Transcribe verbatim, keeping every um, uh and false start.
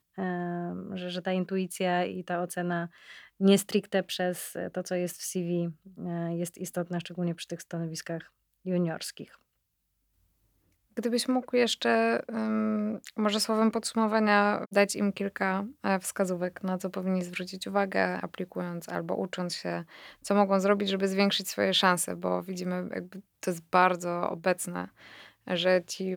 Em, że że ta intuicja i ta ocena nie stricte przez to, co jest w C V, e, jest istotna, szczególnie przy tych stanowiskach juniorskich. Gdybyś mógł jeszcze, ym, może słowem podsumowania dać im kilka e, wskazówek, na co powinni zwrócić uwagę, aplikując albo ucząc się, co mogą zrobić, żeby zwiększyć swoje szanse, bo widzimy, jakby to jest bardzo obecne, że ci